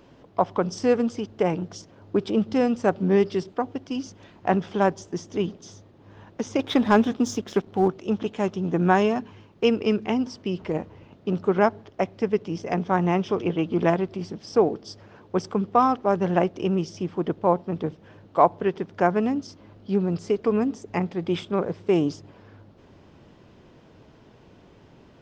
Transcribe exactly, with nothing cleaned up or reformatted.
of conservancy tanks, which in turn submerges properties and floods the streets. A Section one hundred six report implicating the Mayor, M M and Speaker in corrupt activities and financial irregularities of sorts was compiled by the late M E C for Department of Cooperative Governance, Human Settlements and Traditional Affairs,